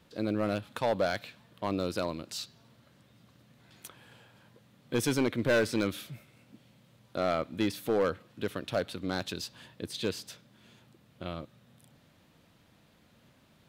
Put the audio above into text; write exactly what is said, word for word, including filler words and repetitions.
and then run a callback on those elements. This isn't a comparison of uh, these four different types of matches. It's just uh,